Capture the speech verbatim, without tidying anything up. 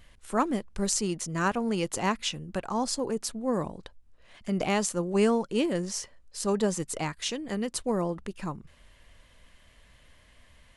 From it proceeds not only its action, but also its world. And as the will is, so does its action and its world become.